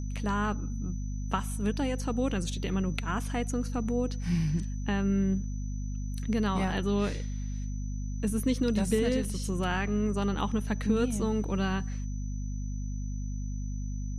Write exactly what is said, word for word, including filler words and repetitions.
klar, was wird da jetzt verboten? Also steht ja immer nur Gasheizungsverbot. ähm, genau, ja. also es ist nicht nur die das Bild sozusagen, sondern auch eine Verkürzung nee. oder